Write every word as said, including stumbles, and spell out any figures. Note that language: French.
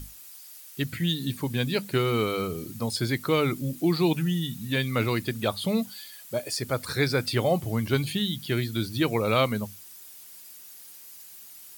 Et puis, il faut bien dire que euh, dans ces écoles où aujourd'hui il y a une majorité de garçons, bah, c'est pas très attirant pour une jeune fille qui risque de se dire « Oh là là, mais non ».